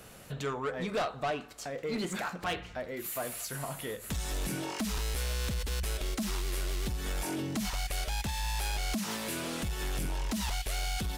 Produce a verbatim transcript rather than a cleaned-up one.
Dire- I, you got viped. I ate, you just got viped. I ate Vipes Rocket.